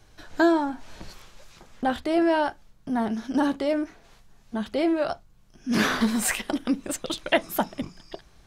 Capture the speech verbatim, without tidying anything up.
Ah, nachdem wir, nein, nachdem, nachdem wir, das kann doch nicht so schwer sein.